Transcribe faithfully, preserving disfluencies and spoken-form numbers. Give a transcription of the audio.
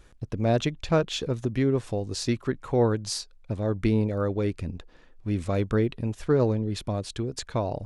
At the magic touch of the beautiful, the secret chords of our being are awakened. We vibrate and thrill in response to its call.